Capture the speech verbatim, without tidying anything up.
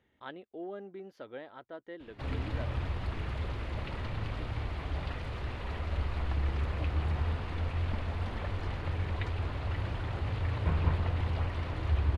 आनी ओव्हन बीन सगळें आतां तें लग्जरी जालां.